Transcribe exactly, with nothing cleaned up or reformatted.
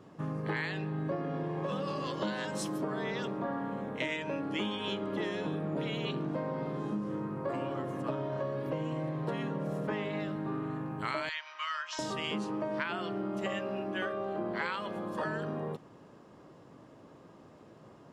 And oh, let's pray indeed to be, nor find me to fail. Thy mercies, how tender, how firm.